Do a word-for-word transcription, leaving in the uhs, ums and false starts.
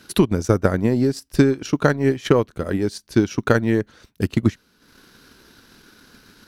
trudne zadanie, jest szukanie środka, jest szukanie jakiegoś